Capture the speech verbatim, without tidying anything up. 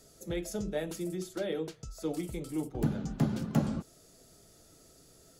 Let's make some dents in this rail so we can glue pull them.